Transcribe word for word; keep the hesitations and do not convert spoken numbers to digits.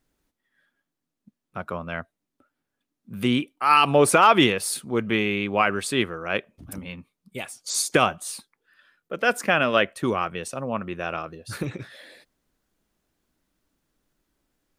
Not going there. The uh, most obvious would be wide receiver, right? I mean, yes, studs. But that's kind of like too obvious. I don't want to be that obvious.